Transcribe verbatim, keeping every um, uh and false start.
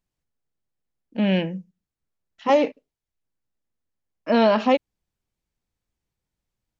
嗯，还嗯还